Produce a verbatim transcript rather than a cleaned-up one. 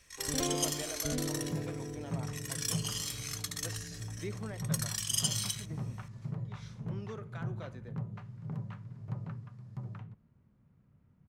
দেখুন একটা দেখুন কি সুন্দর কারুকাজ এদের।